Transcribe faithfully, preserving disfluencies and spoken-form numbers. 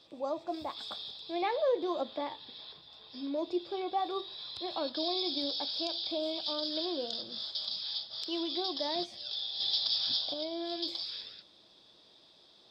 Welcome back. We're now going to do a ba multiplayer battle. We are going to do a campaign on minigames. Here we go, guys. And